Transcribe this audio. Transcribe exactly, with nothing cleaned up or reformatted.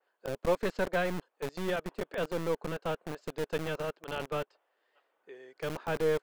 ፕሮፌሰር ጋይም እዚ ኣብ ኢትዮጵያ ዘሎ ኩነታት ስደተኛታት ምናልባት ከም ሓደ